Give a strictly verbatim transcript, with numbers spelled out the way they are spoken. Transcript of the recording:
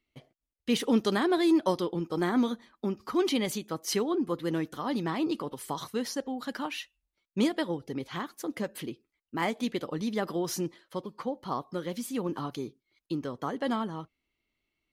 Bist Unternehmerin oder Unternehmer und kommst in eine Situation, wo du eine neutrale Meinung oder Fachwissen brauchen kannst? Wir beraten mit Herz und Köpfli. Melde dich bei der Olivia Grossen von der Co-Partner Revision A G in der Dalbenanlage.